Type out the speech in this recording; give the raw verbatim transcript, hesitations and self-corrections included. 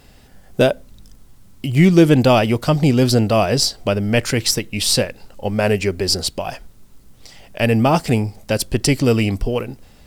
that you live and die, your company lives and dies by the metrics that you set or manage your business by. And in marketing, that's particularly important